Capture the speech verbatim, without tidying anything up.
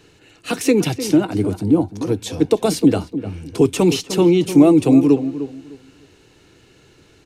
학생 자치는 아니거든요. 그렇죠. 똑같습니다. 도청, 시청이 중앙정부로